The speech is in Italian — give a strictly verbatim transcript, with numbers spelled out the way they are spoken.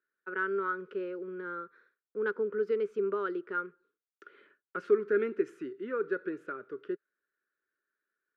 avranno anche una, una conclusione simbolica. Assolutamente sì. Io ho già pensato che